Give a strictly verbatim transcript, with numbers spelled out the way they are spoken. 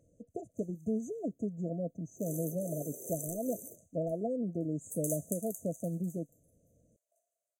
Hector, qui avait déjà été durement touché en novembre avec Caral dans la lame de l'essai, la forêt de soixante-douze hectares.